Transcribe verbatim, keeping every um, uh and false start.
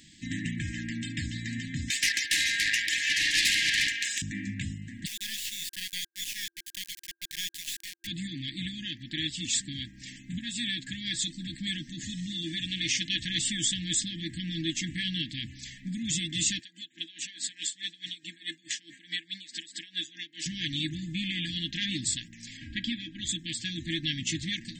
Подъема или ура патриотического. В Бразилии открывается Кубок мира по футболу. Верно ли считать Россию самой слабой командой чемпионата? В Грузии десятый год продолжается расследование гибели бывшего премьер-министра страны Зураба Жвани. Его убили или он отравился? Такие вопросы поставил перед нами четверг